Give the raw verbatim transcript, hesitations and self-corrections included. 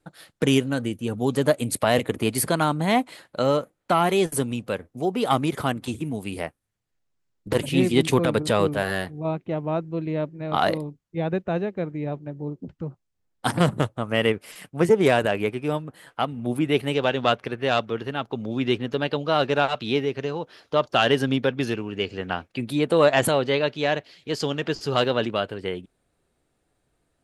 प्रेरणा देती है, बहुत ज्यादा इंस्पायर करती है, जिसका नाम है अ, तारे जमी पर। वो भी आमिर खान की ही मूवी है। दरकीन, अरे ये छोटा बिल्कुल बच्चा बिल्कुल। होता है। वाह क्या बात बोली आपने, वो आ, तो यादें ताजा कर दी आपने बोलकर तो। मैंने मुझे भी याद आ गया, क्योंकि हम हम मूवी देखने के बारे में बात कर रहे थे, आप बोल रहे थे ना आपको मूवी देखने, तो मैं कहूँगा अगर आप ये देख रहे हो तो आप तारे जमीन पर भी जरूर देख लेना, क्योंकि ये तो ऐसा हो जाएगा कि यार ये सोने पे सुहागा वाली बात हो जाएगी।